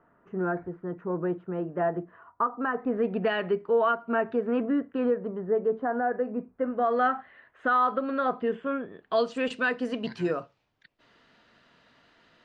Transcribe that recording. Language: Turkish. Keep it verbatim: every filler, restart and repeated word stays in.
Üniversitesine çorba içmeye giderdik. Ak Merkez'e giderdik. O Ak Merkez ne büyük gelirdi bize. Geçenlerde gittim valla, sağ adımını atıyorsun alışveriş merkezi bitiyor.